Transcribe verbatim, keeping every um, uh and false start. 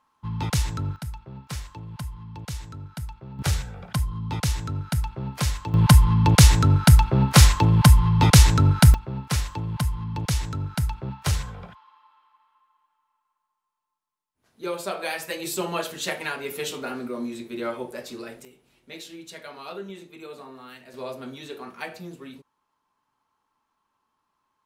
Yo, what's up guys? Thank you so much for checking out the official Diamond Girl music video. I hope that you liked it. Make sure you check out my other music videos online, as well as my music on iTunes, where you can